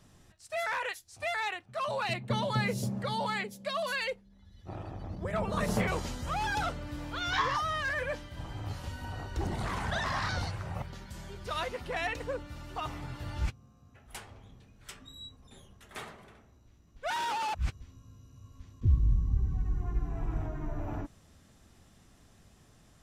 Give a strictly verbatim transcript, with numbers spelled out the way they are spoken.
Stare at it! Stare at it! Go away! Go away! Go away! Go away! We don't like you! Ah! Ah! He died again! Ah!